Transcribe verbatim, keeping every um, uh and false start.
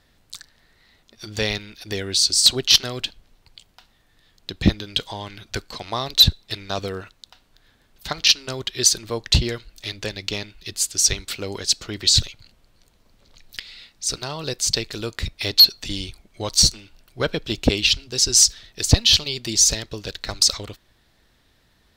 Then there is a switch node dependent on the command. Another function node is invoked here, and then again it's the same flow as previously. So now let's take a look at the Watson web application. This is essentially the sample that comes out of